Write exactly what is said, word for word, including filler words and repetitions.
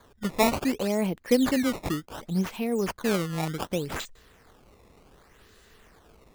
The frosty air had crimsoned his cheeks, and his hair was curling round his face.